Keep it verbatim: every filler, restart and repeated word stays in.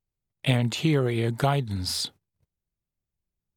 Anterior guidance.